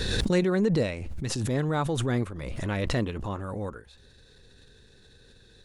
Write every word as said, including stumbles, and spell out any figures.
Later in the day, Missus Van Raffles rang for me, and I attended upon her orders.